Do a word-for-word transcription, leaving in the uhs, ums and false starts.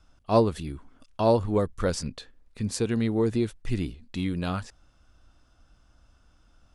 All of you, all who are present, consider me worthy of pity, do you not?